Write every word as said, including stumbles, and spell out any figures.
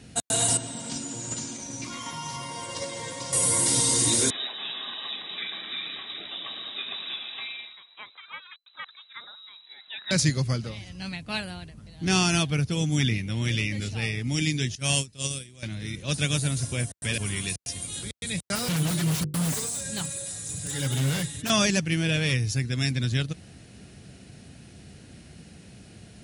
Clásico faltó. Eh, no me acuerdo ahora. Pero... No, no, pero estuvo muy lindo, muy lindo. Sí, muy lindo el show, todo. Y bueno, y otra cosa no se puede esperar por la iglesia. ¿Bien estado en el último show? No. ¿O sea que es la primera vez? No, es la primera vez, exactamente, ¿no es cierto?